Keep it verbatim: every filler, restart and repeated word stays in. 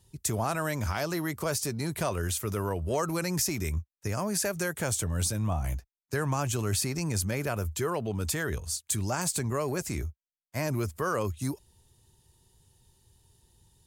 To honoring highly requested new colors for their award-winning seating, they always have their customers in mind. Their modular seating is made out of durable materials to last and grow with you. And with Burrow, you